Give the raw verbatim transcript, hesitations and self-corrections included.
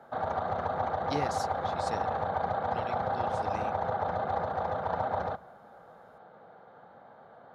Yes, she said, nodding thoughtfully.